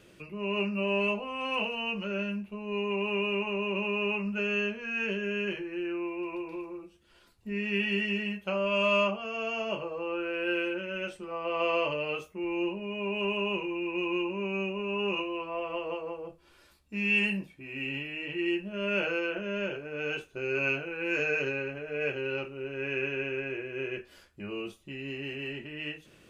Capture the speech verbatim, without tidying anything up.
Pronomentum Deus, ita es las tua, in fine estere justitia.